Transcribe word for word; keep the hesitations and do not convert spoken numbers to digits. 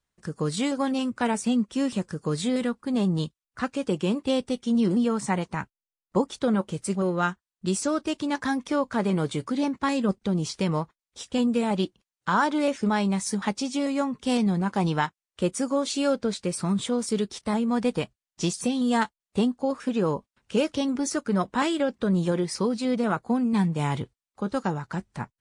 ごじゅうごねんからせんきゅうひゃくごじゅうろくねんにかけて限定的に運用された。母機との結合は理想的な環境下での熟練パイロットにしても危険であり、アールエフはちじゅうよんケー の中には結合しようとして損傷する機体も出て、実戦や天候不良、経験不足のパイロットによる操縦では困難であることが分かった。